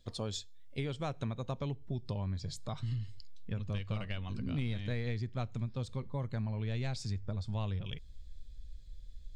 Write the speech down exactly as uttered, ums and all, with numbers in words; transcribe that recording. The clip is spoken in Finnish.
se olisi, ei olisi välttämättä tapellut putoamisesta. Mm. Ja mutta tuota, ei korkeammaltakaan. Niin, että niin. ei, ei sitten välttämättä olisi korkeammalla ollut ja Jässi sitten pelasi Valioliigassa.